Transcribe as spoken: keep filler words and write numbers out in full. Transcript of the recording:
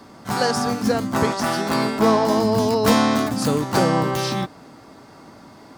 Blessings and peace to you all. So don't you